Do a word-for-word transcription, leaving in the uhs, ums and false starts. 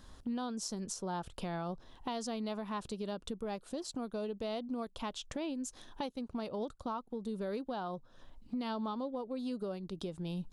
"Nonsense," laughed Carol. "As I never have to get up to breakfast, nor go to bed, nor catch trains, I think my old clock will do very well. Now, Mamma, what were you going to give me?"